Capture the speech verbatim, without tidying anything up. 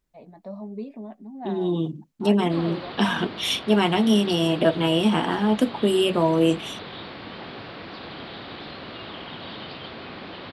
vậy mà tôi không biết luôn á, đúng Ừ, là ở nhưng mà đúng người luôn á. nhưng mà nói nghe nè, đợt này á hả thức khuya rồi